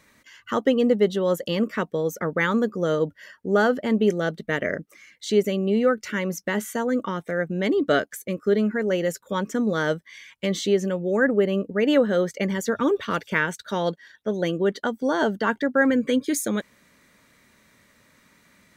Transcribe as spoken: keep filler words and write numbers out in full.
helping individuals and couples around the globe love and be loved better. She is a New York Times bestselling author of many books, including her latest, Quantum Love, and she is an award-winning radio host and has her own podcast called The Language of Love. Doctor Berman, thank you so much.